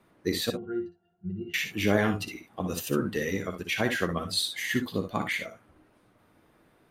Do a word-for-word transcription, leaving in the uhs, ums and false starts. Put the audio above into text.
They celebrate Manish Jayanti on the third day of the Chaitra month's Shukla Paksha.